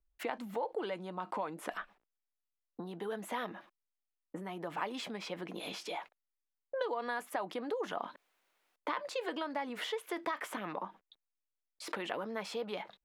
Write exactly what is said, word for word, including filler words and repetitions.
Świat w ogóle nie ma końca. Nie byłem sam. Znajdowaliśmy się w gnieździe. Było nas całkiem dużo. Tamci wyglądali wszyscy tak samo. Spojrzałem na siebie